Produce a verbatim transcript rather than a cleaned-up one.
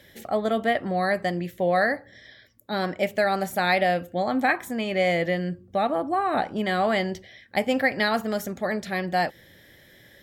a little bit more than before. Um, if they're on the side of, well, I'm vaccinated and blah, blah, blah, you know, and I think right now is the most important time that